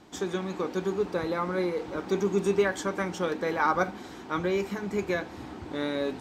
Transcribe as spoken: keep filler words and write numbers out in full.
জমি কতটুকু, তাইলে আমরা এতটুকু যদি এক শতাংশ হয় তাইলে আবার আমরা এখান থেকে